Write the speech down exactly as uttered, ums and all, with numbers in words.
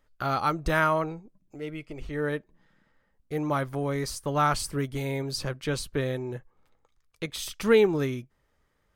Uh, I'm down. Maybe you can hear it in my voice. The last three games have just been extremely